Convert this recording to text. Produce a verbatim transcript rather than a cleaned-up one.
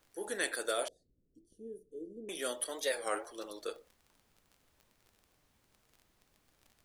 Bugüne kadar iki yüz elli milyon ton cevher kullanıldı.